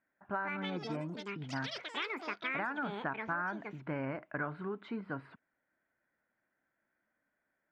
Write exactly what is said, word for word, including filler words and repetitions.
plánuje deň inak. Ráno sa pán D rozlúči so